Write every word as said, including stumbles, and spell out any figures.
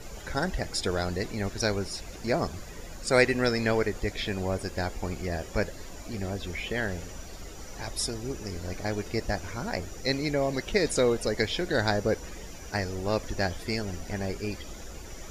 context around it, you know, because I was young. So I didn't really know what addiction was at that point yet. But, you know, as you're sharing, absolutely, like I would get that high. And, you know, I'm a kid, so it's like a sugar high, but I loved that feeling. And I ate